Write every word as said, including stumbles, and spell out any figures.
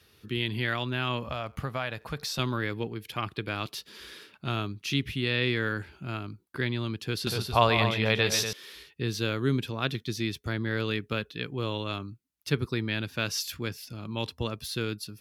being here. I'll now uh, provide a quick summary of what we've talked about. Um, G P A, or um, granulomatosis polyangiitis, is a rheumatologic disease primarily, but it will um, typically manifest with uh, multiple episodes of